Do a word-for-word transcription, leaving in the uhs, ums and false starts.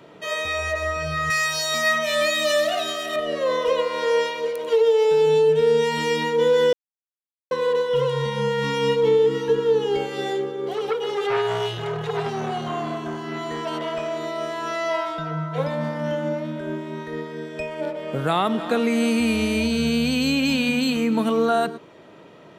Ramkali Mahla